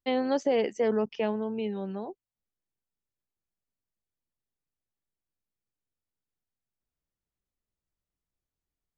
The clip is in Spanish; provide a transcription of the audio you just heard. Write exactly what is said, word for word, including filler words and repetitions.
Uno se, se bloquea a uno mismo, ¿no?